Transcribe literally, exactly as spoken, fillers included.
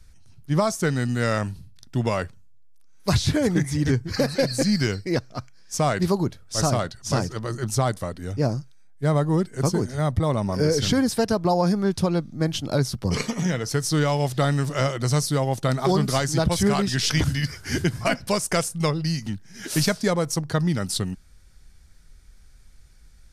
Wie war es denn in äh, Dubai? War schön in Siede. In Siede? Ja. Side. Die war gut. Bei Side. Side. Side. Bei, im Side wart ihr? Ja. Ja, war gut. Erzähl, war gut. Ja, plauder mal ein bisschen. Äh, schönes Wetter, blauer Himmel, tolle Menschen, alles super. Ja, das hättest du ja auch auf deine, äh, das hast du ja auch auf deinen achtunddreißig Postkarten geschrieben, die in meinem Postkasten noch liegen. Ich habe die aber zum Kamin anzünden.